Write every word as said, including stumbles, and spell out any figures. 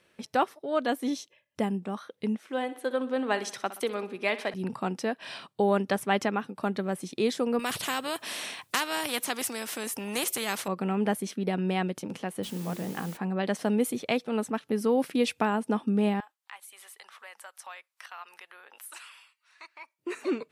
Ich bin doch froh, dass ich dann doch Influencerin bin, weil ich trotzdem irgendwie Geld verdienen konnte und das weitermachen konnte, was ich eh schon gemacht habe. Aber jetzt habe ich es mir fürs nächste Jahr vorgenommen, dass ich wieder mehr mit dem klassischen Modeln anfange, weil das vermisse ich echt und das macht mir so viel Spaß, noch mehr als dieses Influencer-Zeug-Kram-Gedöns.